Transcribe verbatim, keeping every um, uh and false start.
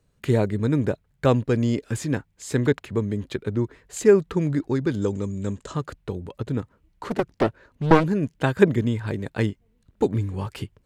ꯀꯌꯥꯒꯤ ꯃꯅꯨꯡꯗ ꯀꯝꯄꯅꯤ ꯑꯁꯤꯅ ꯁꯦꯝꯒꯠꯈꯤꯕ ꯃꯤꯡꯆꯠ ꯑꯗꯨ ꯁꯦꯜ-ꯊꯨꯝꯒꯤ ꯑꯣꯏꯕ ꯂꯧꯅꯝ-ꯅꯝꯊꯥꯛ ꯇꯧꯕ ꯑꯗꯨꯅ ꯈꯨꯗꯛꯇ ꯃꯥꯡꯍꯟ-ꯇꯥꯛꯍꯟꯒꯅꯤ ꯍꯥꯏꯅ ꯑꯩ ꯄꯨꯛꯅꯤꯡ ꯋꯥꯈꯤ ꯫